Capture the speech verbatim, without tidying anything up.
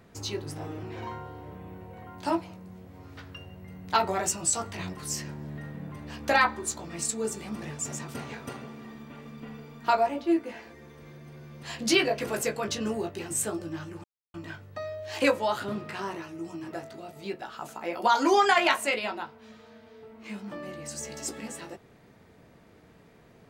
Dia do Estadão. Tome. Agora são só trapos. Trapos como as suas lembranças, Rafael. Agora diga. Diga que você continua pensando na Luna. Eu vou arrancar a Luna da tua vida, Rafael. A Luna e a Serena. Eu não mereço ser desprezada.